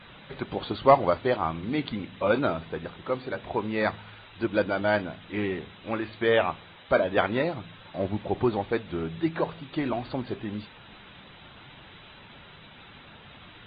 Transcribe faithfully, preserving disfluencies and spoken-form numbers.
Pour ce soir, on va faire un making on, c'est-à-dire que comme c'est la première de Blablaman et on l'espère pas la dernière, on vous propose en fait de décortiquer l'ensemble de cette émission.